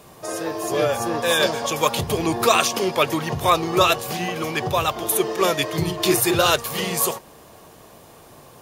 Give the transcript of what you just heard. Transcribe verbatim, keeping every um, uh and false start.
Ouais, eh, j'en vois qui tourne au cacheton, pas le Doliprane ou l'Advil. On n'est pas là pour se plaindre et tout niquer, c'est l'Advil.